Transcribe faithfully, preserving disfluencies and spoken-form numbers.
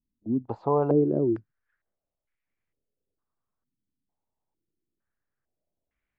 موجود بس هو قليل قوي.